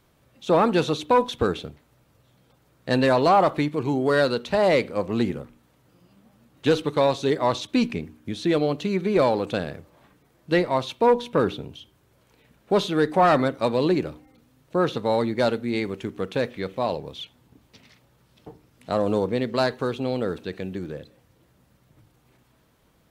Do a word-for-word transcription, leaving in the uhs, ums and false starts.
So I'm just a spokesperson. And there are a lot of people who wear the tag of leader just because they are speaking. You see them on T V all the time. They are spokespersons. What's the requirement of a leader? First of all, you got to be able to protect your followers. I don't know of any black person on earth that can do that.